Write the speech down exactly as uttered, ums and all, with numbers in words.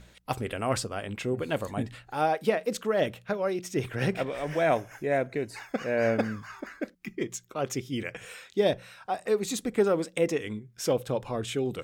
I've made an arse of that intro, but never mind. Uh, yeah, it's Greg. How are you today, Greg? I'm, I'm well. Yeah, I'm good. Um... good. Glad to hear it. Yeah, uh, it was just because I was editing Soft Top Hard Shoulder